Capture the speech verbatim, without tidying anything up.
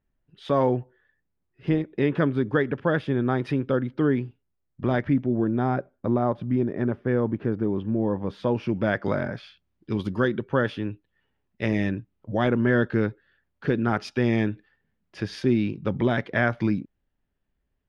So here, in comes the Great Depression in nineteen thirty-three. Black people were not allowed to be in the N F L because there was more of a social backlash. It was the Great Depression, and white America could not stand to see the black athlete